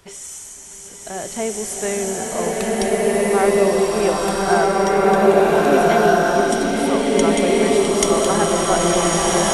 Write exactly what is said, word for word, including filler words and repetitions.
This, uh, a tablespoon of marigold bouillon. Um, use any instant salt, like a British salt. I have a button.